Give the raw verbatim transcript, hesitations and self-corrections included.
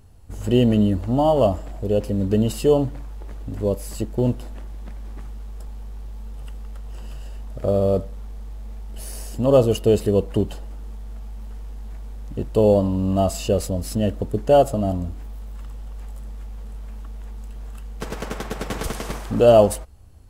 Времени мало, вряд ли мы донесем. двадцать секунд. Ну, разве что если вот тут. И то он нас сейчас он снять попытаться, наверное. Да,